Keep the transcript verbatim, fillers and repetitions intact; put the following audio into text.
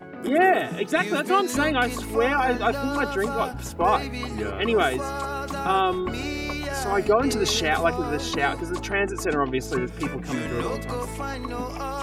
Yeah, exactly. That's what I'm saying. I swear, I, I think my drink got spiked. Yeah. Anyways, um, so I go into the shower, like the shower, because the transit centre, obviously, there's people coming through it all the time.